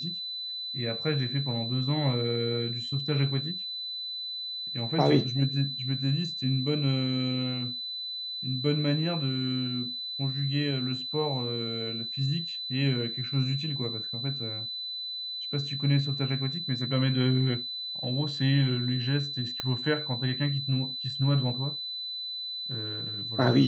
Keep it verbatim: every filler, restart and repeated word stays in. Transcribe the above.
Et après, j'ai fait pendant deux ans euh, du sauvetage aquatique. Et en fait, Ah oui. je m'étais, je m'étais dit c'était une bonne, euh, une bonne manière de conjuguer le sport, euh, le physique et euh, quelque chose d'utile, quoi. Parce qu'en fait, euh, je sais pas si tu connais le sauvetage aquatique, mais ça permet de. En gros, c'est euh, les gestes et ce qu'il faut faire quand tu as quelqu'un qui, te no- qui se noie devant toi. Euh, Ah voilà. oui.